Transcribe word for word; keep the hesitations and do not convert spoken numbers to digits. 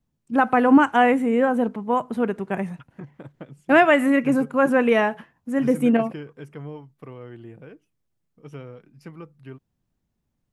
La paloma ha decidido hacer popó sobre tu cabeza. No Sí. me puedes decir que eso es Eso, casualidad, es el yo siento que es destino. que es como probabilidades. O sea, siempre lo- yo